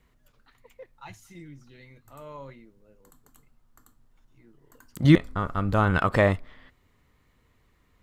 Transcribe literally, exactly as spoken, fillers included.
I see who's doing it. Oh, you little. You. Little. You. I'm done. Okay.